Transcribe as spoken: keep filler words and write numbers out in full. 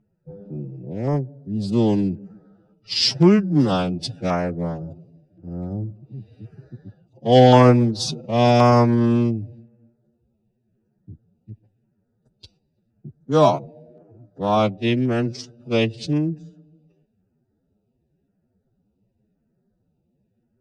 Ja, wie so ein Schuldeneintreiber. Ja. Und ähm, ja, war dementsprechend